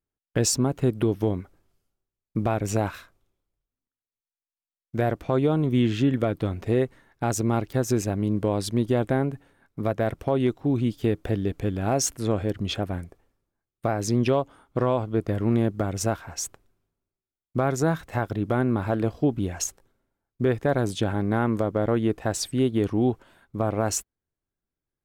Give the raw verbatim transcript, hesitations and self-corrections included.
قسمت دوم. برزخ. در پایان ویرژیل و دانته از مرکز زمین باز می گردند و در پای کوهی که پله پله است ظاهر می شوند و از اینجا راه به درون برزخ است. برزخ تقریباً محل خوبی است. بهتر از جهنم و برای تصفیه روح و رست